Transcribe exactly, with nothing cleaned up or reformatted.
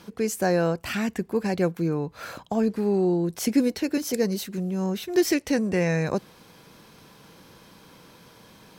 듣고 있어요. 다 듣고 가려고요. 어이구, 지금이 퇴근 시간이시군요. 힘드실 텐데. 어,